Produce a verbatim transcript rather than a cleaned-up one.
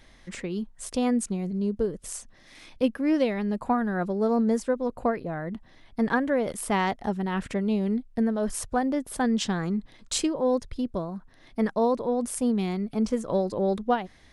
tree stands near the new booths. It grew there in the corner of a little miserable courtyard, and under it sat of an afternoon, in the most splendid sunshine, two old people, an old old seaman and his old old wife.